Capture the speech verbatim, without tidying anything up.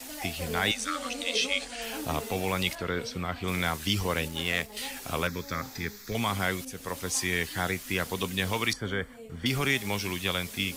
tých najzávažnejších povolaní, ktoré sú náchylné na vyhorenie, lebo tá, tie pomáhajúce profesie, charity a podobne. Hovorí sa, že vyhorieť môžu ľudia len tí,